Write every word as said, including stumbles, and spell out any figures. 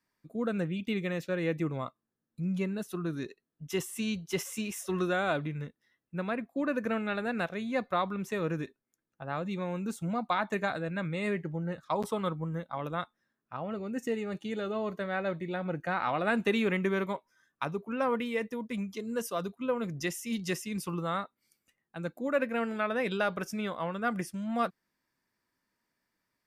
கூட அந்த வீட்டில் கணேஷ் வேற ஏத்தி விடுவான். இங்க என்ன சொல்லுது? ஜெஸ்ஸி ஜெஸ்ஸி சொல்லுதா அப்படின்னு. இந்த மாதிரி கூட இருக்கிறவனால தான் நிறைய ப்ராப்ளம்ஸே வருது. அதாவது இவன் வந்து சும்மா பார்த்துருக்கா, அது என்ன மே வீட்டு பொண்ணு, ஹவுஸ் ஓனர் பொண்ணு, அவ்வளோதான். அவனுக்கு வந்து சரி இவன் கீழே ஏதோ ஒருத்தன் வேலை வெட்டி இல்லாமல் இருக்கா, அவ்வளோதான் தெரியும் ரெண்டு பேருக்கும். அதுக்குள்ள அப்படி ஏற்றி விட்டு இங்கே என்ன அதுக்குள்ள அவனுக்கு ஜெஸ்ஸி ஜெஸ்ஸின்னு சொல்லுதான். அந்த கூட இருக்கிறவனால தான் எல்லா பிரச்சனையும். அவனை தான் அப்படி சும்மா